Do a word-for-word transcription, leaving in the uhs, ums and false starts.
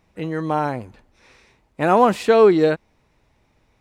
in your mind. And I want to show you